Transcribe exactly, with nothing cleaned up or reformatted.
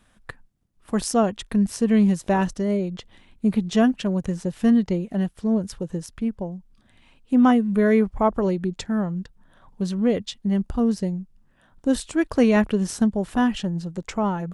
For such, considering his vast age, in conjunction with his affinity and influence with his people, he might very properly be termed, was rich and imposing, though strictly after the simple fashions of the tribe.